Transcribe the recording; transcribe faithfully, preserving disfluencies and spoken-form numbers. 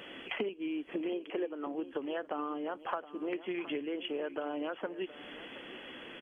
세기 스네 텔레비전 나오고 좀야다 야 파츠네 주의 제레셔다 야 삼지